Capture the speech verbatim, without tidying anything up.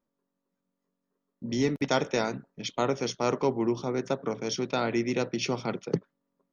Bien bitartean, esparruz esparruko burujabetza prozesuetan ari dira pisua jartzen.